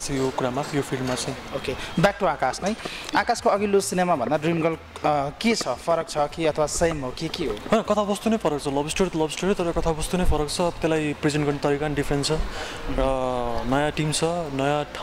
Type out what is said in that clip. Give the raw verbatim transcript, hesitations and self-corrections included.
यो कुरामा यो फिल्ममा चाहिँ ओके ब्याक टु आकाश नै आकाशको अघिल्लो सिनेमा भन्दा ड्रिम गर्ल के छ फरक छ कि अथवा सेम हो के के हो हैन कथावस्तु नै फरक छ लभ स्टोरी त लभ स्टोरी तर कथावस्तु नै फरक छ त्यसलाई प्रेजेन्ट गर्ने तरिका नि डिफरेन्ट छ र नयाँ टिम छ नयाँ